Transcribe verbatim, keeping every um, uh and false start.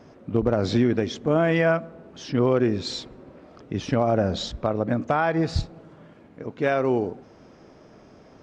do Brasil e da Espanha, senhores e senhoras parlamentares, eu quero